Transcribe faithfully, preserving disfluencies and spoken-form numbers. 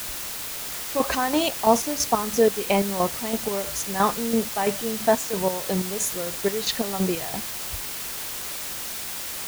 Focani also sponsored the annual Clankworks Mountain Biking Festival in Whistler, British Columbia.